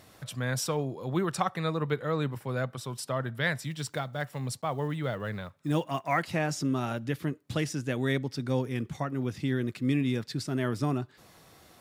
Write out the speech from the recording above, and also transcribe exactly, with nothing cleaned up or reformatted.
Man, so we were talking a little bit earlier before the episode started. Vance, you just got back from a spot. Where were you at right now? You know, uh, A R C has some uh, different places that we're able to go and partner with here in the community of Tucson, Arizona.